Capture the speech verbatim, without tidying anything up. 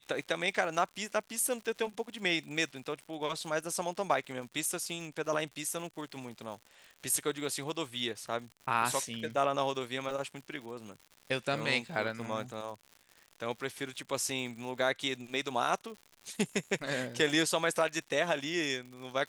E também, cara, na pista, na pista eu tenho um pouco de medo. Então, tipo, eu gosto mais dessa mountain bike mesmo. Pista, assim, pedalar em pista eu não curto muito, não. Pista que eu digo assim, rodovia, sabe? Ah, só sim. pedala na rodovia, mas eu acho muito perigoso, mano. Eu também, eu não cara. Não... Mal, então, então eu prefiro, tipo assim, num lugar aqui no meio do mato. É. Que ali é só uma estrada de terra ali, não vai